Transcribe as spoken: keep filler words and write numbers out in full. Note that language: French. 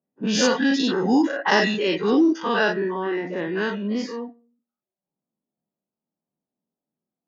Plusieurs petits groupes habitaient donc probablement à l'intérieur d'une maison.